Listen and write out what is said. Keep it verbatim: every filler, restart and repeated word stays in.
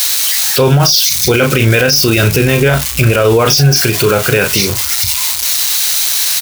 Thomas fue la primera estudiante negra en graduarse en escritura creativa.